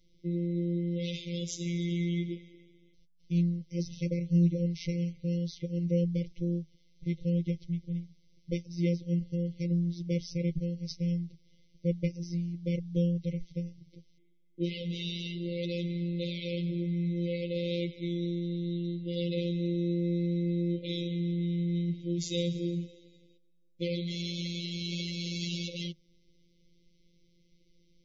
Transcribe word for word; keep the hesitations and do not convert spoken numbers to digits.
این از خبرهایان شهر خسروان را بر تو حکایت می کنیم. بعضی از آنها هنوز بر سر پا هستند و بعضی بر باد رفتند. وما ظلمناهم ولكن ظلموا أنفسهم فما